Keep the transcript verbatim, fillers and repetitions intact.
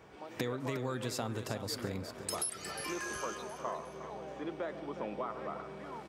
They were they were just on the title screen. This is the first car. Send it back to us on Wi-Fi.